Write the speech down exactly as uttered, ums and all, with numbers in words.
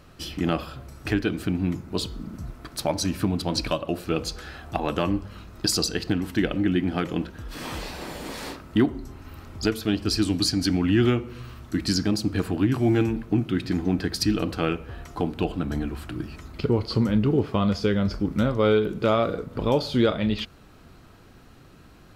Je nach Kälteempfinden was zwanzig, fünfundzwanzig Grad aufwärts. Aber dann ist das echt eine luftige Angelegenheit und jo, selbst wenn ich das hier so ein bisschen simuliere, durch diese ganzen Perforierungen und durch den hohen Textilanteil kommt doch eine Menge Luft durch. Ich glaube auch zum Endurofahren ist der ganz gut, ne? Weil da brauchst du ja eigentlich